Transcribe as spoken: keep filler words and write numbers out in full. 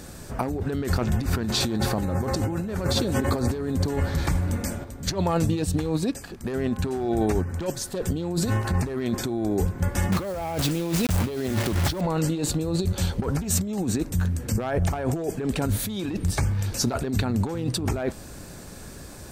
I hope they make a different change from that, but it will never change because they're into drum and bass music, they're into dubstep music, they're into garage music, they're into drum and bass music. But this music, right, I hope them can feel it so that them can go into like